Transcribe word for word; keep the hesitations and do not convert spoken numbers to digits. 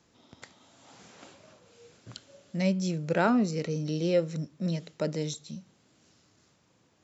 найди в браузере лев нет подожди